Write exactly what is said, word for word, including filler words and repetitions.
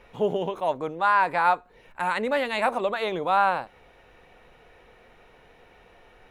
โอ้ขอบคุณมากครับอ่าอันนี้มายังไงครับขับรถมาเองหรือว่า